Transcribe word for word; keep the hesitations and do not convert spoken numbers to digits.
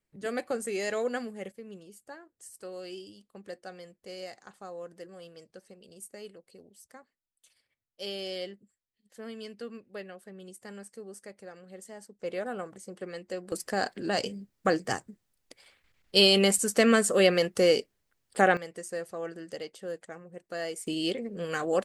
Yo me considero una mujer feminista, estoy completamente a favor del movimiento feminista y lo que busca. El movimiento, bueno, feminista no es que busca que la mujer sea superior al hombre, simplemente busca la igualdad. En estos temas, obviamente, claramente estoy a favor del derecho de que la mujer pueda decidir en un aborto.